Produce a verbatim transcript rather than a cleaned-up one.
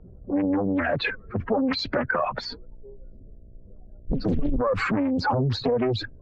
No match for former Spec Ops. It's a leave our friends, homesteaders,